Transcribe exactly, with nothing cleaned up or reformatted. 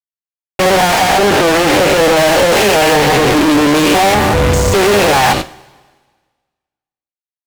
Indonesia, sehingga